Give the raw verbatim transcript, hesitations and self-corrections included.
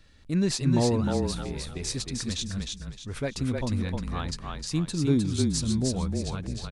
In this immoral atmosphere, the Assistant Commissioner, reflecting upon his enterprise, seemed to lose some more of his ideas.